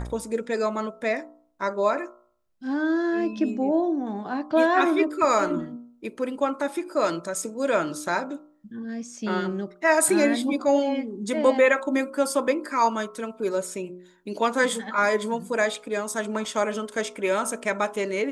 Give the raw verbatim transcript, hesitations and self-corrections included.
conseguiram pegar uma no pé agora. Ai, que E, bom. Ah, e tá claro, no ficando. pé. E por enquanto tá ficando, tá segurando, sabe? Ai, sim, Ah, no, é assim, ai, eles no pé. ficam de É. bobeira comigo, que eu sou bem calma e tranquila, assim. Enquanto as, ah, eles vão furar as crianças, as mães choram junto com as crianças, quer bater nele.